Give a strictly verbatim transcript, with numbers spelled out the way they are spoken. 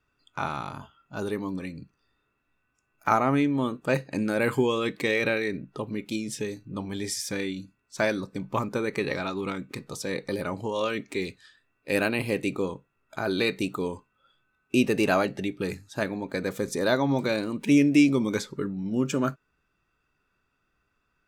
a, a Draymond Green. Ahora mismo, pues, él no era el jugador que era en dos mil quince, dos mil dieciséis, ¿sabes? Los tiempos antes de que llegara Durant, que entonces él era un jugador que era energético, atlético y te tiraba el triple. O sea, como que defensiva era como que un tres and D, como que super mucho más.